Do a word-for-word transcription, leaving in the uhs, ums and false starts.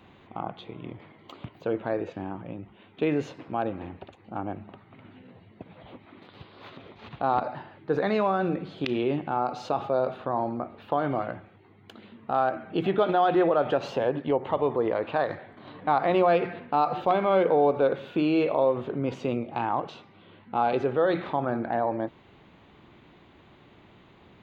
uh, to you. So we pray this now in Jesus' mighty name. Amen. Uh, does anyone here uh, suffer from FOMO? Uh, if you've got no idea what I've just said, you're probably okay. Uh, anyway, uh, FOMO, or the fear of missing out, uh, is a very common ailment